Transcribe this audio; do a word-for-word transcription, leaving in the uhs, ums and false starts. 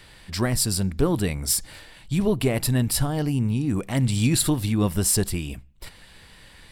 dresses and buildings, you will get an entirely new and useful view of the city.